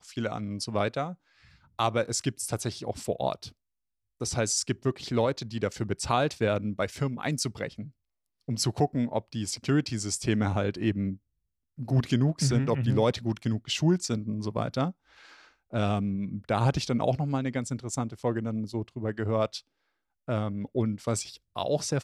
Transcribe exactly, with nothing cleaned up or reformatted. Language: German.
viele an und so weiter. Aber es gibt es tatsächlich auch vor Ort. Das heißt, es gibt wirklich Leute, die dafür bezahlt werden, bei Firmen einzubrechen, um zu gucken, ob die Security-Systeme halt eben gut genug sind, mhm, ob die Leute gut genug geschult sind und so weiter. Ähm, da hatte ich dann auch noch mal eine ganz interessante Folge dann so drüber gehört. Ähm, und was ich auch sehr